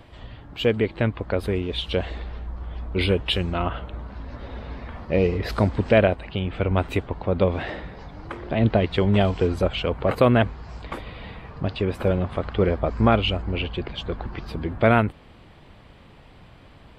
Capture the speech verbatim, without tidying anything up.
Przebieg ten pokazuje jeszcze rzeczy na z komputera, takie informacje pokładowe. Pamiętajcie, u mnie auto jest zawsze opłacone. Macie wystawioną fakturę V A T marża, możecie też dokupić sobie gwarancję.